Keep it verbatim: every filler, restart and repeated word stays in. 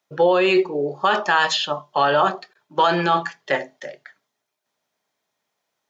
bolygó hatása alatt vannak tettek.